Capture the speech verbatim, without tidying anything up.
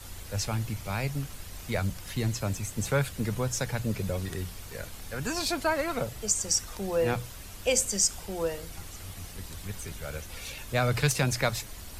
Das waren die beiden, die am vierundzwanzigsten zwölften Geburtstag hatten, genau wie ich. Ja. Aber das ist schon total irre. Ist das cool. Ja. Ist das cool. Wirklich witzig war das. Ja, aber Christians gab es